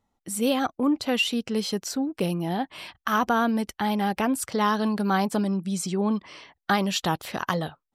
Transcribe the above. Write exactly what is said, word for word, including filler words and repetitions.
sehr unterschiedliche Zugänge, aber mit einer ganz klaren gemeinsamen Vision, eine Stadt für alle.